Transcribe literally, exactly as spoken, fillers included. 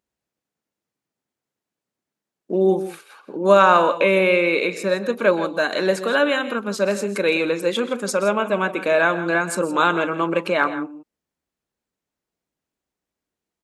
Uf, wow, excelente pregunta. En la escuela habían profesores increíbles. De hecho, el profesor de matemática era un gran ser humano, era un hombre que amaba